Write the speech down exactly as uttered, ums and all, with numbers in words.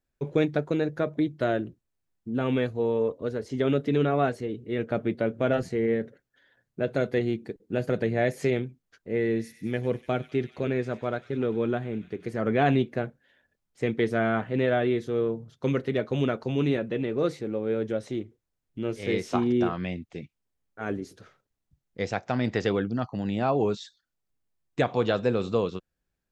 cuenta con el capital, la mejor, o sea, si ya uno tiene una base y el capital para hacer la estrategia, la estrategia de S E M, es mejor partir con esa para que luego la gente que sea orgánica se empieza a generar y eso se convertiría como una comunidad de negocio, lo veo yo así. No sé si... Exactamente. Ah, listo. Exactamente, se vuelve una comunidad, vos te apoyas de los dos.